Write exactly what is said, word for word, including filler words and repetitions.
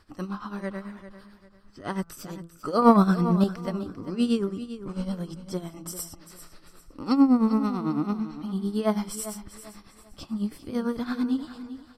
them harder. That's it. Go on, make them really, really dense. Mmm, yes. Can you feel it, honey?